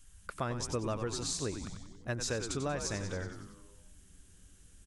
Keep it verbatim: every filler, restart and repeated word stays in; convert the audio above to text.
finds the lovers asleep, and says to Lysander,